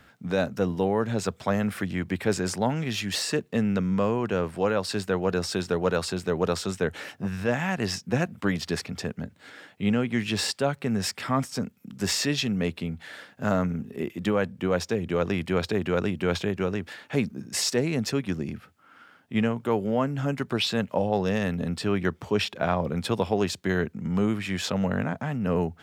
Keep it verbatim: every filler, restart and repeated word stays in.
that the Lord has a plan for you, because as long as you sit in the mode of what else is there, what else is there, what else is there, what else is there, that is that breeds discontentment. You know, you're just stuck in this constant decision making. Um, do I do I stay? Do I leave? Do I stay? Do I leave? Do I stay? Do I leave? Hey, stay until you leave. You know, go one hundred percent all in until you're pushed out, until the Holy Spirit moves you somewhere. And I, I know